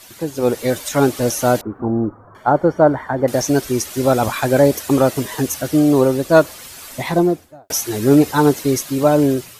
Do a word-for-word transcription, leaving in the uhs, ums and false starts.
كذبوا إيرتران تساتكم عطوا صالح حاجة داسنت فيستيفال أبو حجريت أمرات حنسة ولولتات إحرمت سنة يومي عملت فيستيفال